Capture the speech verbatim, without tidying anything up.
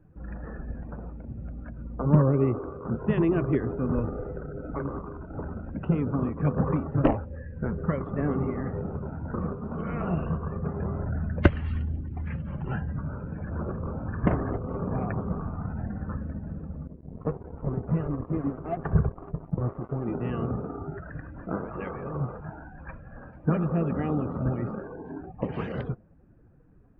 I'm already I'm standing up here, so the, I'm, the cave's only a couple feet tall. So I crouch down here. Can I pan the camera up? Or if it's pointing down? Alright, there we go. Notice how the ground looks moist.